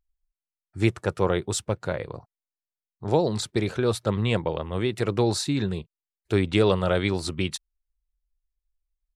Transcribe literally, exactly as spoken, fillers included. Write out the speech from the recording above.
вид которой успокаивал. Волн с перехлёстом не было, но ветер дул сильный, то и дело норовил сбить